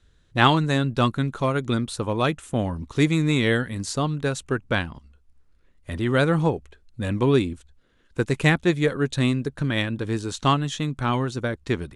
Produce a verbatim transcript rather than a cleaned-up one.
Now and then Duncan caught a glimpse of a light form cleaving the air in some desperate bound, and he rather hoped than believed that the captive yet retained the command of his astonishing powers of activity.